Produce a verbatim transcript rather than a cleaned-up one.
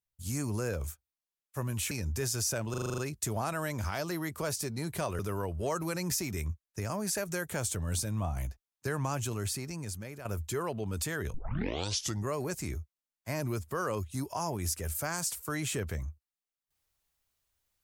you live. From ensuring disassembly to honoring highly requested new color, their award-winning seating, they always have their customers in mind. Their modular seating is made out of durable material, lasts and grow with you. And with Burrow, you always get fast, free shipping.